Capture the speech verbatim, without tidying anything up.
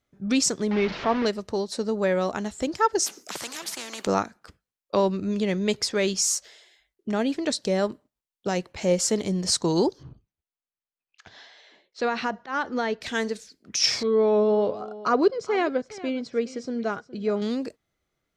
recently moved from Liverpool to the Wirral, and I think I was I think I was the only black or you know mixed race, not even just girl, like person in the school. So I had that like kind of tra- I wouldn't say I experienced racism that young.